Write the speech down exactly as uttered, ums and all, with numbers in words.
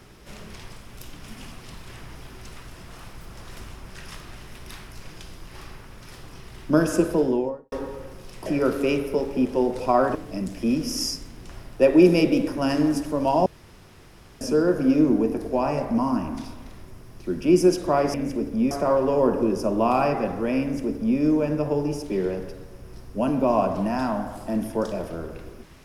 Merciful Lord, to your faithful people pardon and peace, that we may be cleansed from all and serve you with a quiet mind. Through Jesus Christ, with you, our Lord, who is alive and reigns with you and the Holy Spirit, one God, now and forever.